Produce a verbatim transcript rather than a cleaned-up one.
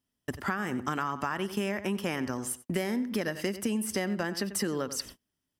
with Prime on all body care and candles. Then get a fifteen stem bunch of tulips